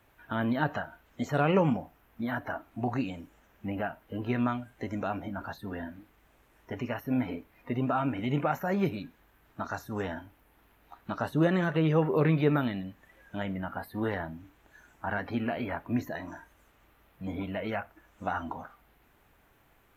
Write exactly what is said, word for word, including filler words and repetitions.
Ni ata, ni saralomo, ni ata, bugiin, niga, gengiemang, tedimba amhe nakasuyan. Tedi kasemehe, tedimba amhe, tedimba asayehe, nakasuyan. Nakasuyan nga kay oring giemangin, ngay minakasuyan. Arad hila iyak, misa nga, ni hila iyak, vaanggor.